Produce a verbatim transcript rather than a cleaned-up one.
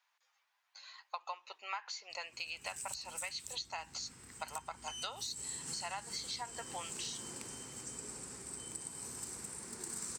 El còmput màxim d'antiguitat per serveis prestats per l'apartat dos serà de seixanta punts.